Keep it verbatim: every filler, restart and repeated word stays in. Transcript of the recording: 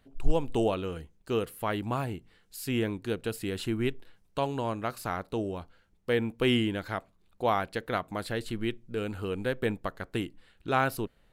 ท่วมตัวเลยเกิดไฟไหม้เสี่ยงเกือบจะเสียชีวิตต้องนอนรักษาตัวเป็นปีนะครับกว่าจะกลับมาใช้ชีวิตเดินเหินได้เป็นปกติล่าสุด